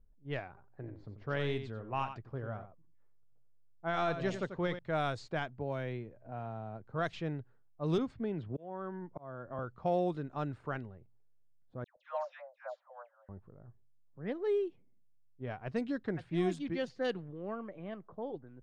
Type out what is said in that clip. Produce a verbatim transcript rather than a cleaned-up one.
Yeah, and, and some, some trades or a lot to clear up. Uh, uh, just, just a quick uh, stat boy uh, correction. Aloof means warm or, or cold and unfriendly. So I don't think that's what you're going for there. Really? Yeah, I think you're confused. I feel like you just said warm and cold in the